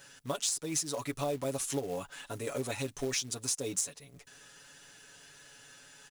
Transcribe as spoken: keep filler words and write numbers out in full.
Much space is occupied by the floor and the overhead portions of the stage setting.